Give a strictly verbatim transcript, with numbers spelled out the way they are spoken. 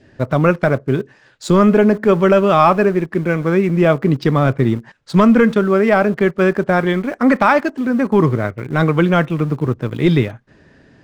தமிழ் தரப்பில் சுமந்திரனுக்கு எவ்வளவு ஆதரவு இருக்கின்ற என்பதை இந்தியாவுக்கு நிச்சயமாக தெரியும். சுமந்திரன் சொல்வதை யாரும் கேட்பதற்கு தயாரில்லை என்று அங்கே தாயகத்திலிருந்தே கூறுகிறார்கள். நாங்கள் வெளிநாட்டிலிருந்து கூறுத்தவில்லை இல்லையா?